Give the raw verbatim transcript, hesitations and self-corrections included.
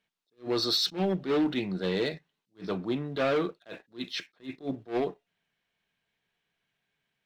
There was a small building there with a window at which people bought